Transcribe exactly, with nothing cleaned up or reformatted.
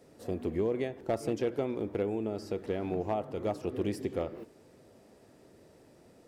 Sfântul Gheorghe, ca să încercăm împreună să creăm o hartă gastroturistică